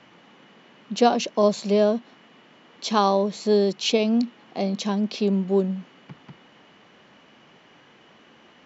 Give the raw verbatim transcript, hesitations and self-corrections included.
George Oehlers Chao Tzee Cheng and Chan Kim Boon